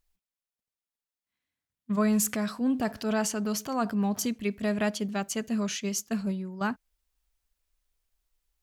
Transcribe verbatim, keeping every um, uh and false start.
Vojenská chunta, ktorá sa dostala k moci pri prevrate dvadsiateho šiesteho júla